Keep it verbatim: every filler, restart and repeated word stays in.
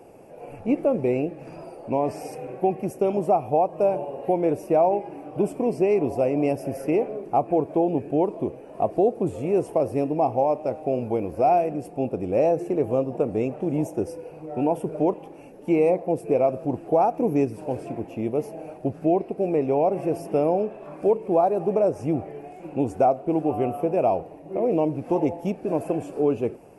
E também nós conquistamos a rota comercial dos cruzeiros. A M S C aportou no porto há poucos dias, fazendo uma rota com Buenos Aires, Punta del Este, levando também turistas. O nosso porto, que é considerado por quatro vezes consecutivas o porto com melhor gestão portuária do Brasil, nos dado pelo governo federal. Então, em nome de toda a equipe, nós estamos hoje aqui